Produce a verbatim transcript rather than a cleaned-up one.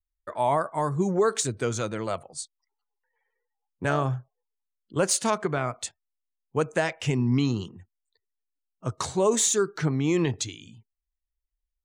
are or who works at those other levels. Now, let's talk about what that can mean. A closer community